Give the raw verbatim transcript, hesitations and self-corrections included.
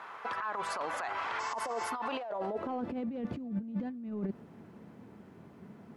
კარუსელზე. ასევე ცნობილია, რომ მოქალაქეები ერთი უბნიდან მეორე